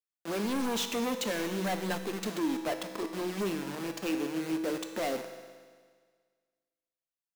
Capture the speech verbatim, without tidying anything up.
When you wish to return, you have nothing to do but to put your ring on a table when you go to bed.